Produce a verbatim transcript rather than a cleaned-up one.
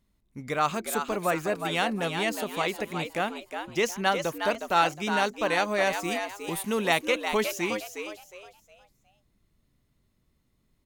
ਗ੍ਰਾਹਕ ਸੁਪਰਵਾਈਜ਼ਰ ਦੀਆਂ ਨਵੀਆਂ ਸਫ਼ਾਈ ਤਕਨੀਕਾਂ ਜਿਸ ਨਾਲ ਦਫ਼ਤਰ ਤਾਜ਼ਗੀ ਨਾਲ ਭਰਿਆ ਹੋਇਆ ਸੀ, ਉਸ ਨੂੰ ਲੈ ਕੇ ਖੁਸ਼ ਸੀ।